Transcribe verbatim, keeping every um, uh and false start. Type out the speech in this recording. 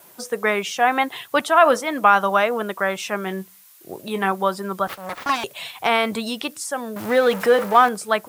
was The Greatest Showman, which I was in, by the way, when The Greatest Showman, you know, was in the black and white. And you get some really good ones, like